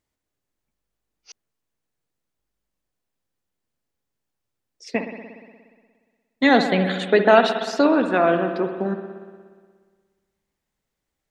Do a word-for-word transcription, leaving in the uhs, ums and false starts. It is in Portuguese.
Sim. Eu acho que tenho que respeitar as pessoas, já já estou com